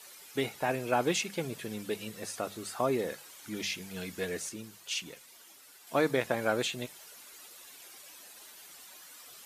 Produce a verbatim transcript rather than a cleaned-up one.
بهترین روشی که میتونیم به این استاتوس های بیوشیمیایی برسیم چیه؟ آیا بهترین روش اینه